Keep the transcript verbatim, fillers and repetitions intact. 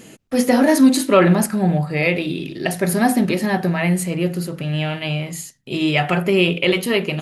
Pues te ahorras muchos problemas como mujer y las personas te empiezan a tomar en serio tus opiniones y aparte el hecho de que no